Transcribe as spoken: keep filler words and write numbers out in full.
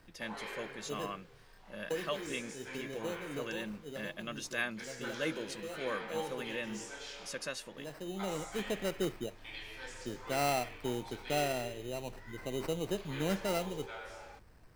We tend to focus on uh, helping people fill it in uh, and understand the labels of the form and filling it in successfully. La segunda, bueno, esta estrategia que está, que, que está digamos, desarrollándose no está dando